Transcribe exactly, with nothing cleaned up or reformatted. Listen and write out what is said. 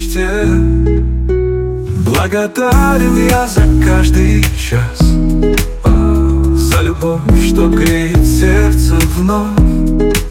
Благодарен я за каждый час, за любовь, что греет сердце вновь.